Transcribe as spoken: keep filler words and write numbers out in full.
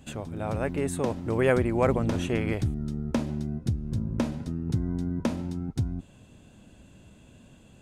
yo. La verdad que eso lo voy a averiguar cuando llegue.